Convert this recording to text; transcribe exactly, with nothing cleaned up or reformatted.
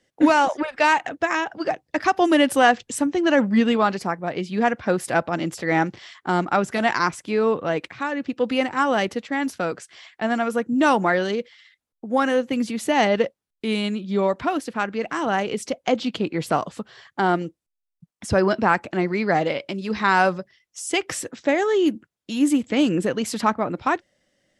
Well, we've got about we got a couple minutes left. Something that I really wanted to talk about is you had a post up on Instagram. Um, I was going to ask you, like, how do people be an ally to trans folks? And then I was like, no, Marley, one of the things you said in your post of how to be an ally is to educate yourself. Um, so I went back and I reread it, and you have six fairly easy things, at least to talk about in the podcast,